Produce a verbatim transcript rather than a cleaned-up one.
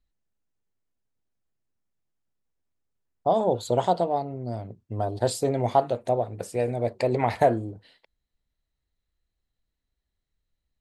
اه هو بصراحة طبعا ما لهاش سن محدد طبعا، بس يعني انا بتكلم على